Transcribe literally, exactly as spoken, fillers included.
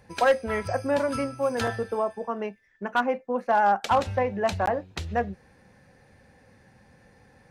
partners. At meron din po na natutuwa po kami na kahit po sa outside Lasal, nag